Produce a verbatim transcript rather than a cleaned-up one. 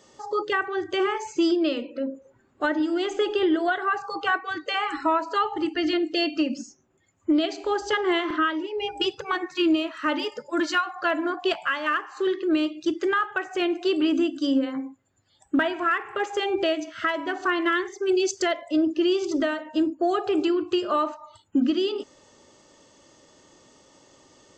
को क्या बोलते हैं? सीनेट। और यूएसए के लोअर हाउस को क्या बोलते हैं? House of representatives. Next question है, हाल ही में वित्त मंत्री ने हरित ऊर्जा उपकरणों के आयात शुल्क में कितना परसेंट की वृद्धि की है? By what percentage has the finance minister increased the import duty of green